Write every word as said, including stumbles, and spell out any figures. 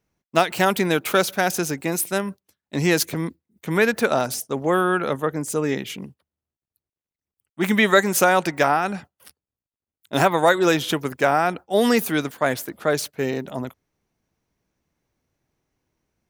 not counting their trespasses against them, and he has com- committed to us the word of reconciliation. We can be reconciled to God and have a right relationship with God only through the price that Christ paid on the cross.